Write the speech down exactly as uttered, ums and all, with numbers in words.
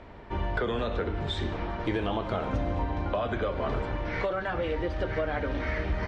Corona தடுப்பூசி இது நமக்கானது, பாதுகாப்பானது. கொரோனாவை எதிர்த்து போராடுவோம்.